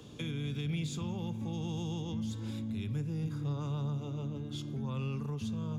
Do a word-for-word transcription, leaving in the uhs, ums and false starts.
De mis ojos que me dejas cual rosa.